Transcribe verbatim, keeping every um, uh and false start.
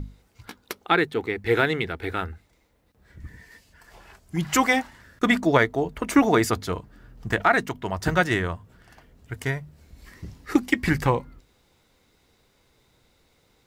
아래쪽에 배관입니다. 배관. 위쪽에 흡입구가 있고 토출구가 있었죠. 근데 아래쪽도 마찬가지예요. 이렇게 흡기 필터